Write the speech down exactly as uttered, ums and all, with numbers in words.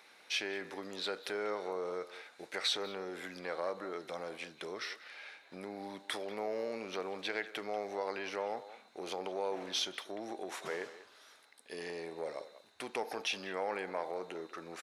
chez Brumisateur euh, aux personnes vulnérables dans la ville d'Auch. Nous tournons, nous allons directement voir les gens aux endroits où ils se trouvent, au frais. Et voilà, tout en continuant les maraudes que nous faisons.